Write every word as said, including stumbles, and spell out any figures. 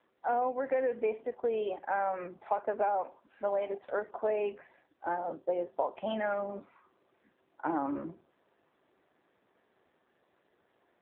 Uh, we're going to basically um, talk about the latest earthquakes, uh, latest volcanoes, um,